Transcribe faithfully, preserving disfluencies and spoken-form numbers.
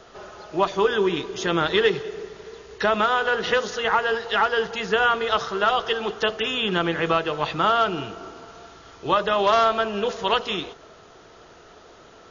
وحلو شمائله، كمال الحرص على التزام أخلاق المتقين من عباد الرحمن، ودوام النفرة